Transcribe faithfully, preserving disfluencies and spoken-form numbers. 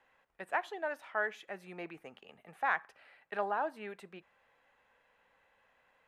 It's actually not as harsh as you may be thinking. In fact, it allows you to be